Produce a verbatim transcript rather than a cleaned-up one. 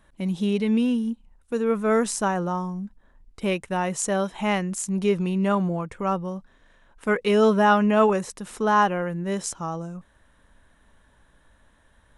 and he to me, for the reverse I long. Take thyself hence, and give me no more trouble, for ill thou knowest to flatter in this hollow.